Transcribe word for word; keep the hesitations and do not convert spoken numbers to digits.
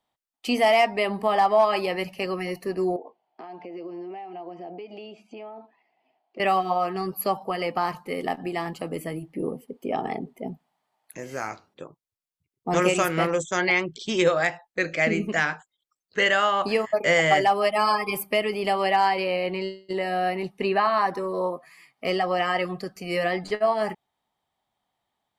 Ci sarebbe un po' la voglia perché, come hai detto tu, anche secondo me è una cosa bellissima, però non so quale parte della bilancia pesa di più, effettivamente. Esatto. Non lo Anche so, non lo rispetto. so neanch'io, eh, per carità, però Io vorrei eh, lavorare, spero di lavorare nel, nel privato e lavorare un tot di ore al giorno.